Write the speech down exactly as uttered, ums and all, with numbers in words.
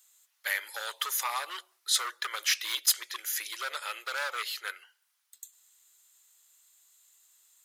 Beim Autofahren sollte man stets mit den Fehlern anderer rechnen.